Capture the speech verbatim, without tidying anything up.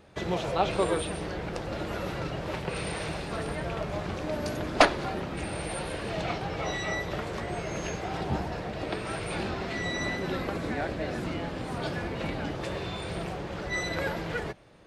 Czy może znasz kogoś?